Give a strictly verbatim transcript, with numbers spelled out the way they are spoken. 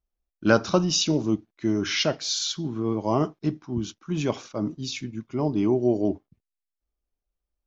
La tradition veut que chaque souverain épouse plusieurs femmes issues du clan des Ororo.